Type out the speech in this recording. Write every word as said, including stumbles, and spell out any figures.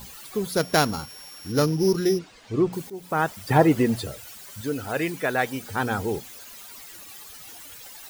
को सट्टामा लङ्गुरले रुखको पात झारिदिन्छ, जुन हरिणका लागि खाना हो।